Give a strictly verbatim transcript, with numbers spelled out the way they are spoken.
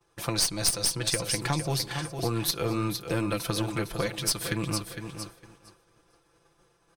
Anfang des Semesters mit hier auf den Campus und ähm, dann versuchen wir Projekte zu finden.